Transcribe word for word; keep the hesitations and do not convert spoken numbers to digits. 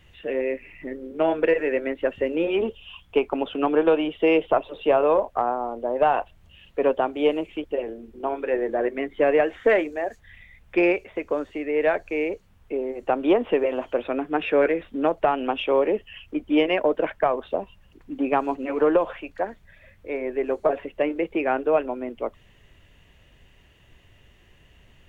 eh, el nombre de demencia senil, que como su nombre lo dice, es asociado a la edad. Pero también existe el nombre de la demencia de Alzheimer, que se considera que eh, también se ve en las personas mayores, no tan mayores, y tiene otras causas, digamos, neurológicas, eh, de lo cual se está investigando al momento actual.